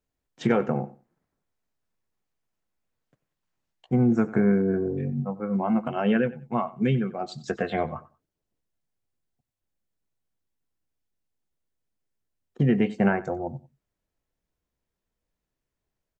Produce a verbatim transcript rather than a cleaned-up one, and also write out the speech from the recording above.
違うと思う。金属の部分もあんのかな。いや、でも、まあ、メインの部分は絶対違うわ。木でできてないと思